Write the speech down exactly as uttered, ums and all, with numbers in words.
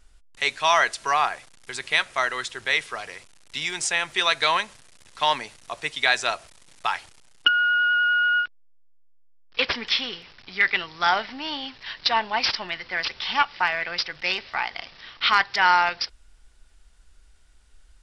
Hey, Carr, it's Bry. There's a campfire at Oyster Bay Friday. Do you and Sam feel like going? Call me. I'll pick you guys up. Bye. It's McKee. You're gonna love me. John Weiss told me that there was a campfire at Oyster Bay Friday. Hot dogs,